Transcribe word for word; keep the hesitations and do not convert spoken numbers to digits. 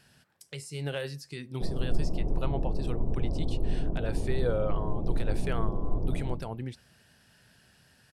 Et c'est une réalisatrice qui est, donc c'est une réalisatrice qui est vraiment portée sur le politique. Elle a fait, euh, un, donc elle a fait un documentaire en deux mille